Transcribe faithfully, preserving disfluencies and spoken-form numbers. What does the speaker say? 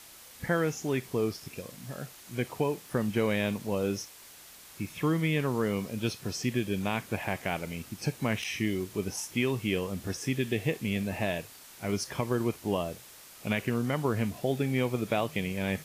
perilously close to killing her. The quote from Joanne was, "He threw me in a room and just proceeded to knock the heck out of me. He took my shoe with a steel heel and proceeded to hit me in the head. I was covered with blood. And I can remember him holding me over the balcony, and I